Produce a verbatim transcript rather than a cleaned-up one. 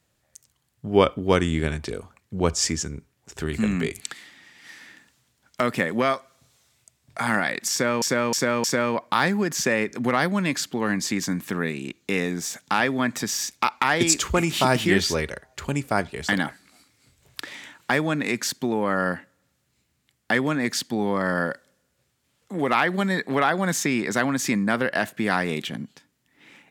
What What are you going to do? What's season three going to hmm. be? Okay, well, all right. So, so, so, so I would say what I want to explore in season three is I want to. I, it's twenty-five years later. twenty-five years later. I know. I want to explore. I want to explore. What I want to. What I want to see is I want to see another F B I agent